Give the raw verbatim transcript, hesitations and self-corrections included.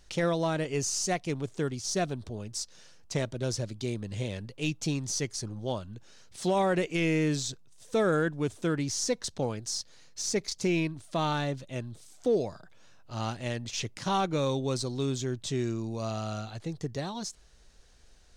Carolina is second with thirty-seven points. Tampa does have a game in hand, eighteen six and one. Florida is third with thirty-six points, sixteen five and four. Uh, and Chicago was a loser to, uh, I think, to Dallas.